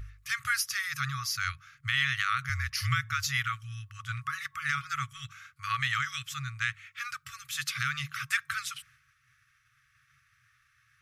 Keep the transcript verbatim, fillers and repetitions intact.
템플스테이 다녀왔어요. 매일 야근에 주말까지 일하고 뭐든 빨리빨리 하느라고 마음에 여유가 없었는데 핸드폰 없이 자연이 가득한 숲